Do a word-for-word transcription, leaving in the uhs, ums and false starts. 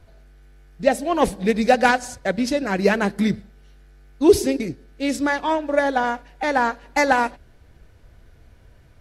There's one of Lady Gaga's Abishan Ariana clip. Who's singing? It's my umbrella, Ella, Ella.